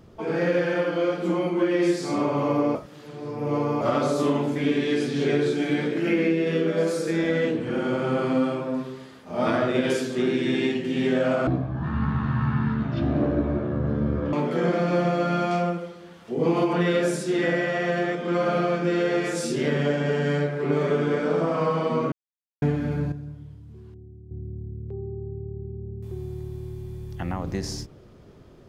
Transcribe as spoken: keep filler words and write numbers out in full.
Lève tout-puissant, à son Fils Jésus-Christ le Seigneur, à l'Esprit qui a ton cœur, pour les siècles des siècles. And now this